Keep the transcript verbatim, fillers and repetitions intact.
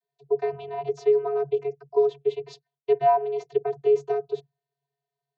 Lugemine, et see jumala kõigega koos püsiks ja peaministripartei staatus.